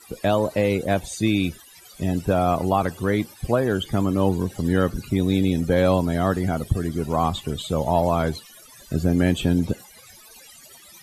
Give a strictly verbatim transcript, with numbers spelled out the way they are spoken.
L A F C. And uh, a lot of great players coming over from Europe, and Chiellini and Bale, and they already had a pretty good roster. So all eyes, as I mentioned,